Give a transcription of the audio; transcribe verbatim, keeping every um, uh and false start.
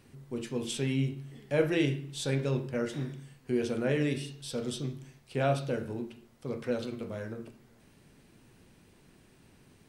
which will see every single person who is an Irish citizen cast their vote for the President of Ireland.